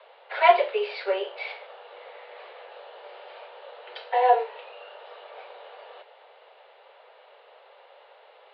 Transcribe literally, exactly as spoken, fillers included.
incredibly sweet. Um,